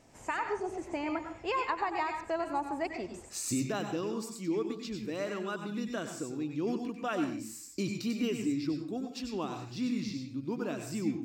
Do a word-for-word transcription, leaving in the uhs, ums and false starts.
no sistema e avaliados pelas nossas equipes. Cidadãos que obtiveram habilitação em outro país e que desejam continuar dirigindo no Brasil